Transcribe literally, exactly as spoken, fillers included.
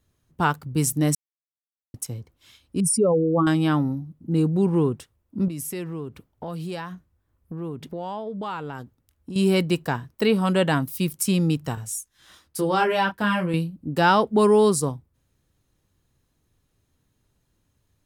Park Business Limited, isi ọwụwa anyanwụ na-egbu Road, Mbaise Road, Ohia Road, kwụọ ụgbọala ihe dịka three hundred fifty meters, tụgharịa aka nri gaa okporo ụzọ